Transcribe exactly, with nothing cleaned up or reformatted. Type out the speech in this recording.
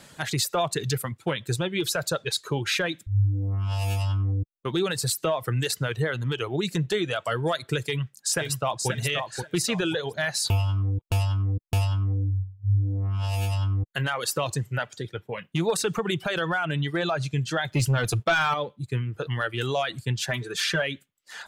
actually start at a different point, because maybe you've set up this cool shape, but we want it to start from this node here in the middle. Well, we can do that by right-clicking, set start point here. We see the little S, and now it's starting from that particular point. You've also probably played around and you realize you can drag these nodes about, you can put them wherever you like, you can change the shape.